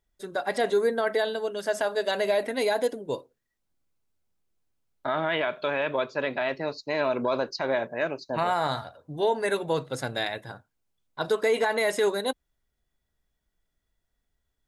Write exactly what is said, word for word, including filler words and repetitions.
सुनता। अच्छा, जुबिन नौटियाल ने वो नुसरत साहब के गाने गाए थे ना, याद है तुमको? हाँ हाँ, याद तो है, बहुत सारे गाए थे उसने और बहुत अच्छा गाया था यार उसने तो। हाँ, वो मेरे को बहुत पसंद आया था। अब तो कई गाने ऐसे हो गए ना।